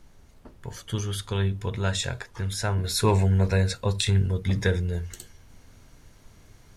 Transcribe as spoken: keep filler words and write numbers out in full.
powtórzył z kolei Podlasiak, tym samym słowom nadając odcień modlitewny.